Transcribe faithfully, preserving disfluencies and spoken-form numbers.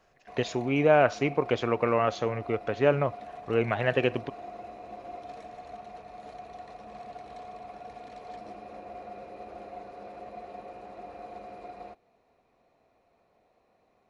de su vida así, porque eso es lo que lo hace único y especial, ¿no? Porque imagínate que tú...